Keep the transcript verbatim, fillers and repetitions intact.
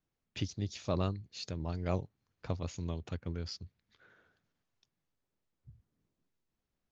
Piknik falan işte mangal kafasında mı takılıyorsun?